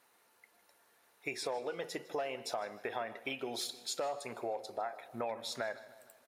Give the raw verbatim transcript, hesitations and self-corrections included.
He saw limited playing time behind Eagles starting quarterback Norm Snead.